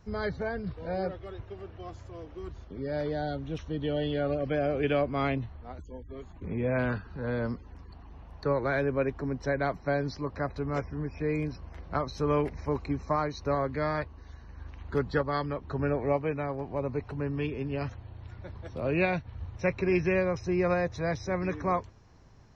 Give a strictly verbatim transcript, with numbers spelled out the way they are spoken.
My friend, oh, uh, I got it covered, boss. All good. Yeah, yeah. I'm just videoing you a little bit. I hope you don't mind. That's all good. Yeah. Um, don't let anybody come and take that fence. Look after Murphy Machines. Absolute fucking five-star guy. Good job. I'm not coming up, Robin. I want to be coming meeting you. So yeah, take it easy. I'll see you later. Seven o'clock.